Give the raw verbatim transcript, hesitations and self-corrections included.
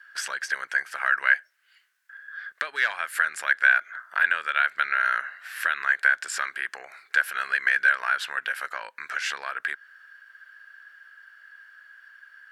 Just likes doing things the hard way. But we all have friends like that. I know that I've been a friend like that to some people. Definitely made their lives more difficult and pushed a lot of people.